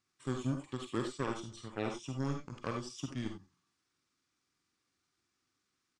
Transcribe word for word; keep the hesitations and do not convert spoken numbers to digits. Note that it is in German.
versucht, das Beste aus uns herauszuholen und alles zu geben.